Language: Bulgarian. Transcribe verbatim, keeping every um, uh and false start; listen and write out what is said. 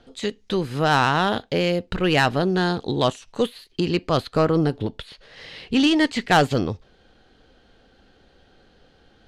че това е проява на лош вкус или по-скоро на глупост. Или иначе казано,